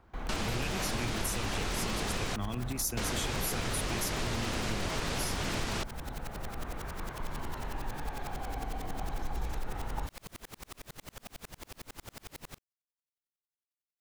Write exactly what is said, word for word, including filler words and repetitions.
Analytics-related subjects such as technology, censorship, cyberspace, government, and robotics.